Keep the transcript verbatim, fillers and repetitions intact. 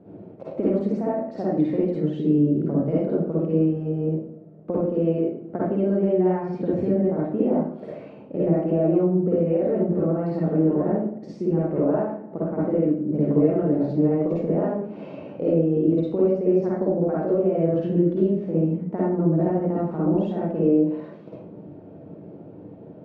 tenemos que estar satisfechos y contentos porque, porque partiendo de la situación de partida en la que había un P D R, un programa de desarrollo rural, sin aprobar por parte del, del gobierno de la señora de Cospedal, eh, y después de esa convocatoria de dos mil quince tan nombrada, tan famosa, que